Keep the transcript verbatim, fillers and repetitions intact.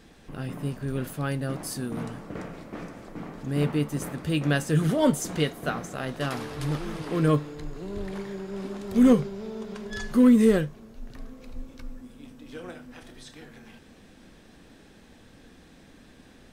I think we will find out soon. Maybe it is the Pigmaster who wants pizzas. I doubt. No. Oh no. Oh no. Go in here. You don't have to be scared of me.